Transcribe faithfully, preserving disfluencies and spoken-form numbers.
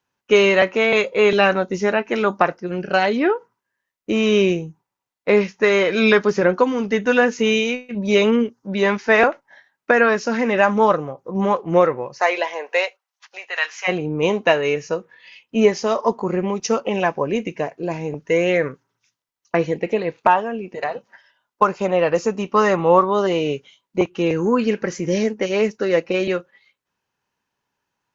que era que eh, la noticia era que lo partió un rayo y este le pusieron como un título así bien, bien feo, pero eso genera mormo, mo- morbo, o sea, y la gente literal se alimenta de eso, y eso ocurre mucho en la política. La gente, hay gente que le paga literal por generar ese tipo de morbo de, de que, uy, el presidente, esto y aquello.